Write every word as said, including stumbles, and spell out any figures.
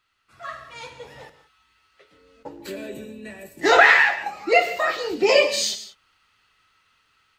You fucking bitch!